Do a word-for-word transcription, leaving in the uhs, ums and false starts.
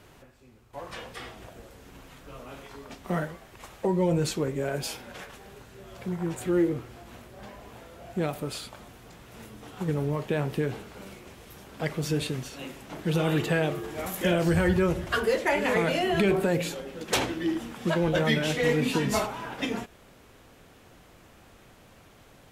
All right, we're going this way, guys. Gonna go through the office. We're gonna walk down to acquisitions. Here's Aubrey Tabb. Hey, Aubrey, how are you doing? I'm good, Trey. How are right, you? Good, thanks. We're going down to acquisitions.